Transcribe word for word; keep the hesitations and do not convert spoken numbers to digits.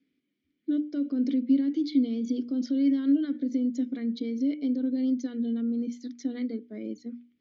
Lottò contro i pirati cinesi, consolidando una presenza francese ed organizzando l'amministrazione del paese.